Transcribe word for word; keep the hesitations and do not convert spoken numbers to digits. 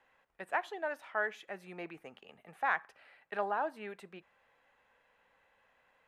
It's actually not as harsh as you may be thinking. In fact, it allows you to be